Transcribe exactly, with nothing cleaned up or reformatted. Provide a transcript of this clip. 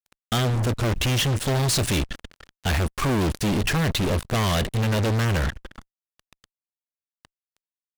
Of the Cartesian philosophy, I have proved the eternity of God in another manner.